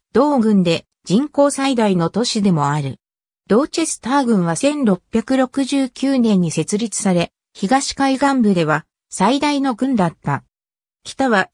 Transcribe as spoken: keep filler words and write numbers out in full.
同郡で人口最大の都市でもある。ドーチェスター郡はせんろっぴゃくろくじゅうきゅうねんに設立され、東海岸部では最大の郡だった。北は